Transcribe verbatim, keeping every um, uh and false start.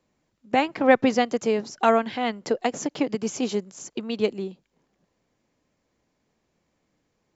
Bank representatives are on hand to execute the decisions immediately